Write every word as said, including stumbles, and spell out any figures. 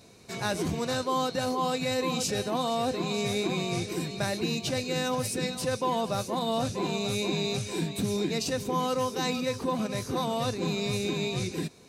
از خونواده های ریشه داری، ملیکه حسین چه باوقاری، توی شفا رو غی کهنه کاری.